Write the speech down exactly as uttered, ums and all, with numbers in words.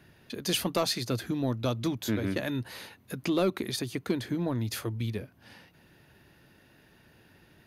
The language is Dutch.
Het is fantastisch dat humor dat doet. Mm-hmm. Weet je? En het leuke is dat je kunt humor niet verbieden.